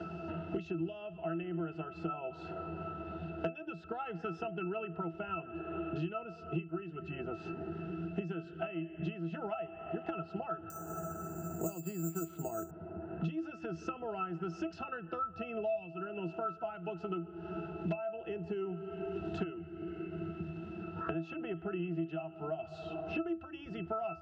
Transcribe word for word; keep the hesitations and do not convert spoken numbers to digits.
We should love our neighbor as ourselves. And then the scribe says something really profound. Did you notice? He agrees with Jesus. He says, hey, Jesus, you're right. You're kind of smart. Well, Jesus is smart. Jesus has summarized the six hundred thirteen laws that are in those first five books of the Bible into two. And it should be a pretty easy job for us. It should be pretty easy for us.